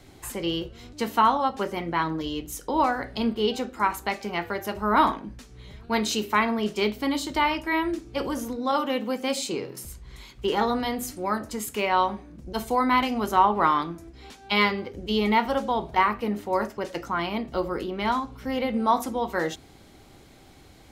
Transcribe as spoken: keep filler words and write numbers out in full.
to follow up with inbound leads or engage in prospecting efforts of her own. When she finally did finish a diagram, it was loaded with issues. The elements weren't to scale, the formatting was all wrong, and the inevitable back and forth with the client over email created multiple versions.